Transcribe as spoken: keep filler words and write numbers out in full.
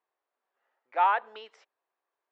God meets